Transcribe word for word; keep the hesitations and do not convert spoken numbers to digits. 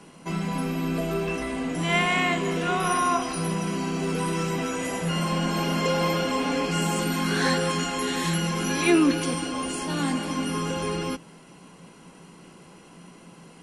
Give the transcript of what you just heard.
Beautiful sun.